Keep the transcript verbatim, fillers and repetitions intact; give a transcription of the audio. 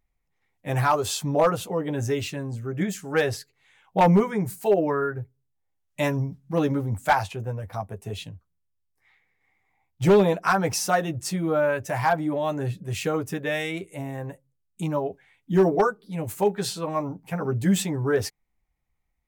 and how the smartest organizations reduce risk while moving forward and really moving faster than the competition. Julian, I'm excited to uh, to have you on the, the show today. And, you know, your work, you know, focuses on kind of reducing risk.